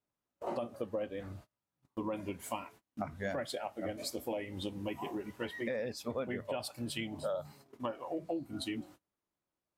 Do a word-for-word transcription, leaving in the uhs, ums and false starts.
dunk the bread in the rendered fat, oh, yeah. press it up against okay. the flames and make it really crispy. Yeah, it's We've just consumed, uh, well, all, all consumed,